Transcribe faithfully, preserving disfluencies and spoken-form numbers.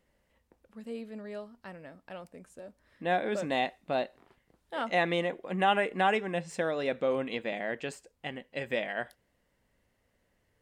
Were they even real? I don't know. I don't think so. No, it was but... net, but oh. I mean, it, not a, not even necessarily a bon iver, just an iver.